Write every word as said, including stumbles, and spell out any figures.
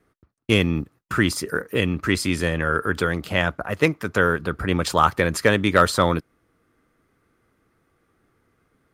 in pre in preseason or, or during camp. I think that they're they're pretty much locked in. It's going to be Garcon.